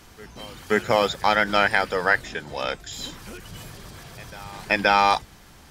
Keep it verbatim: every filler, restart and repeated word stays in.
because I don't know how direction works. And uh,